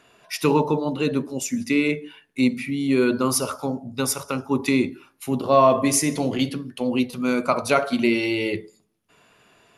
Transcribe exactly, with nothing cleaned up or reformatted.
je te recommanderais de consulter. Et puis, euh, d'un, certain, d'un certain côté, il faudra baisser ton rythme. Ton rythme cardiaque, il est,